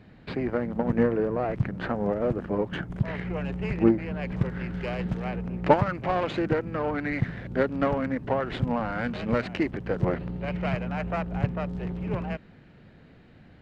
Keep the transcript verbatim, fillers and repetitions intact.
See things more nearly alike than some of our other folks. Oh, sure, and it's easy we, to be an expert in these guys. Right? Foreign policy doesn't know any doesn't know any partisan lines, and let's keep it that way. That's right, and I thought I thought that if you don't have